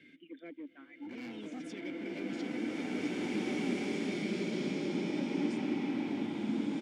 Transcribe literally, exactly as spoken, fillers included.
Il Radio Time. Notizia che